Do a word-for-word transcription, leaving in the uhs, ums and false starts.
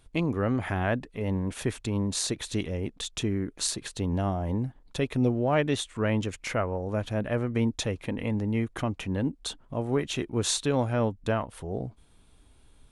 Ingram had, in fifteen sixty-eight to sixty-nine, taken the widest range of travel that had ever been taken in the new continent, of which it was still held doubtful,